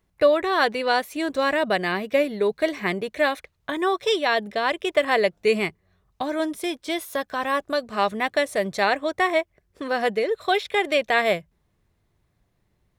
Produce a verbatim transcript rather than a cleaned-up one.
टोडा आदिवासियों द्वारा बनाए गए लोकल हैंडीक्राफ्ट अनोखे यादगार की तरह लगते हैं और उनसे जिस सकारात्मक भावना का संचार होता है वह दिल खुश कर देता है।